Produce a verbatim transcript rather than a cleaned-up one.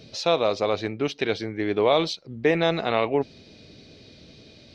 adreçades a les indústries individuals vénen en algun